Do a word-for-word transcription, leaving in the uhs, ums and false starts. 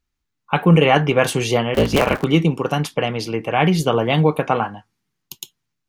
Ha conreat diversos gèneres i ha recollit importants premis literaris de la llengua catalana.